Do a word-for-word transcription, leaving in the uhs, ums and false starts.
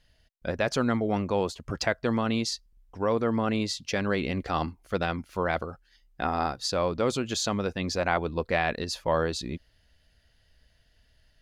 Uh, that's our number one goal, is to protect their monies, grow their monies, generate income for them forever. Uh, so those are just some of the things that I would look at as far as